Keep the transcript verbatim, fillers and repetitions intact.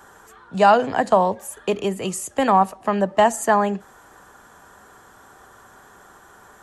young adults. It is a spin-off from the best-selling